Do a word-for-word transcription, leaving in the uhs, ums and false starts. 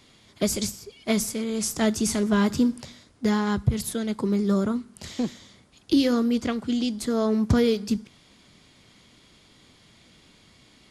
essere, essere stati salvati da persone come loro. Io mi tranquillizzo un po' di più.